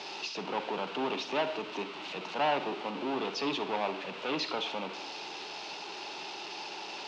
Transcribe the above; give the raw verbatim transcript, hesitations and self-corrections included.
Prokuratuuris teatati, et praegu on uurijad seisukohal, et täiskasvanud